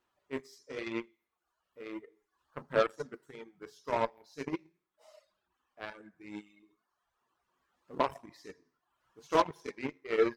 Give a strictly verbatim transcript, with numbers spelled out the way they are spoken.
It's a, a comparison between the strong city and the, the lofty city. The strong city is